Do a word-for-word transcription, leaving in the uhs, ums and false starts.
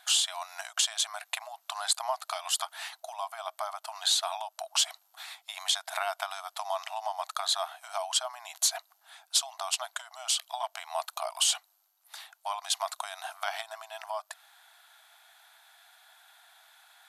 Yksi on yksi esimerkki muuttuneesta matkailusta. Kuullaan vielä päivätunnissa lopuksi. Ihmiset räätälöivät oman lomamatkansa yhä useammin itse. Suuntaus näkyy myös Lapin matkailussa. Valmismatkojen väheneminen vaatii